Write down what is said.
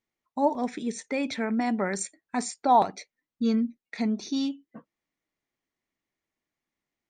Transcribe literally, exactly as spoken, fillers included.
All of its data members are stored in Khenti.